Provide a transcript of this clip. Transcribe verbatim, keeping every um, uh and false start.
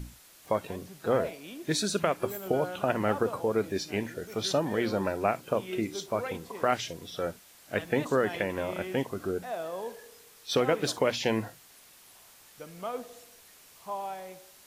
fucking go. This is about the fourth time I've recorded this intro. For some reason my laptop keeps fucking crashing, so I think we're okay now. I think we're good. So I got this question. The most high